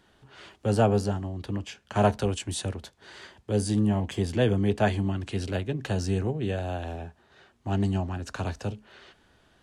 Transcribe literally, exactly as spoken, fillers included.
በዛ በዛ ነው እንትኖች ካራክተሮች የሚሰሩት በዚህኛው ኬዝ ላይ በሜታ ሂዩማን ኬዝ ላይ ግን ከዜሮ የማንኛው ማለት ካራክተር